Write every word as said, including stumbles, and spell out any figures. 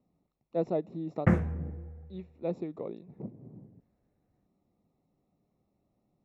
S I T starting if let's say you got in.